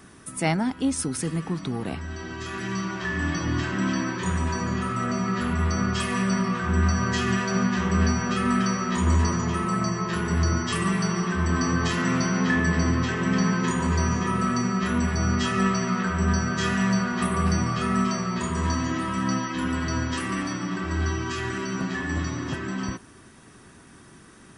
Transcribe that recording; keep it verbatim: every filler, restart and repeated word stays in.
Scena iz susedne kulture.